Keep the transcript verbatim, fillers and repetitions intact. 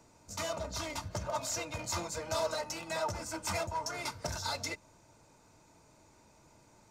I'm singing tunes and all I need now is a tambourine. I get